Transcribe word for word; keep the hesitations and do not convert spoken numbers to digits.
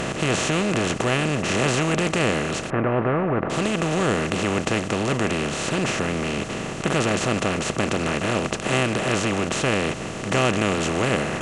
He assumed his grand Jesuitic airs, and although with honeyed word he would take the liberty of censuring me, because I sometimes spent a night out, and, as he would say, God knows where,